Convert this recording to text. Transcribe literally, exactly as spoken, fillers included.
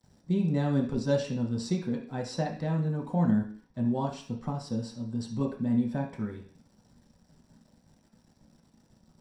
Being now in possession of the secret, I sat down in a corner and watched the process of this book manufactory.